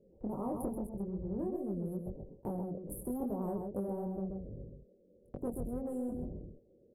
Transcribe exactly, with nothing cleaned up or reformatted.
And I think it's really unique and stand out, and it's really